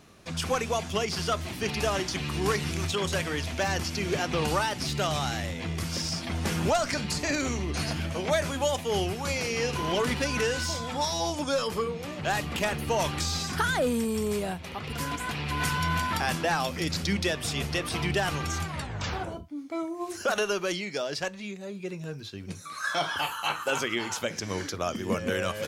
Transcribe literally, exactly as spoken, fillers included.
twenty-one places up from fifty-nine. It's a great little tour taker. It's Bad Stew and the Radstys. Welcome to When We Waffle with Laurie Peters and Cat Fox. Hi, Puppeters. And now it's Do Dempsey and Dempsey Do Daddles. I don't know about you guys. How did you? How are you getting home this evening? That's what you expect them all tonight. Be wandering yeah, off.